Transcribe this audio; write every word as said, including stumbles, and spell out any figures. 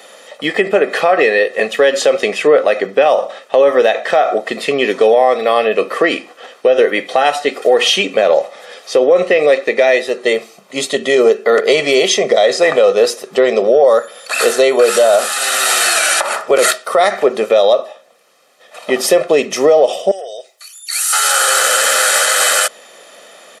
You can put a cut in it and thread something through it like a belt. However, that cut will continue to go on and on. It'll creep, whether it be plastic or sheet metal. So one thing, like the guys that they used to do, or aviation guys, they know this during the war, is they would, uh, when a crack would develop, you'd simply drill a hole